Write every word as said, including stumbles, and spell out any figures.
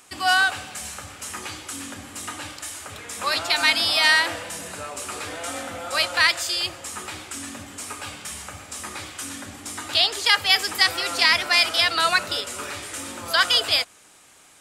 Oi, tia Maria. Oi, Pati. Quem que já fez o desafio diário vai erguer a mão aqui. Só quem fez.